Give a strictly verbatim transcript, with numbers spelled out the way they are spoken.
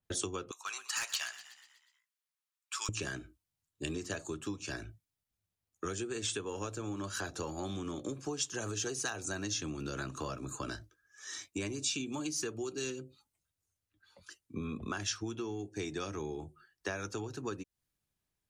صحبت بکنیم تکن، توکن، یعنی تک و توکن. راجع به اشتباهاتمون و خطاهامون و اون پشت روش‌های سرزنشمون دارن کار میکنن. یعنی چی؟ ما این سه بعد مشهود و پیدا رو در ارتباط با